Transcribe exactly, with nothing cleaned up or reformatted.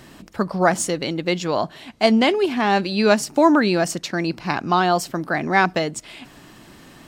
progressive individual. And then we have U S former U S Attorney Pat Miles from Grand Rapids.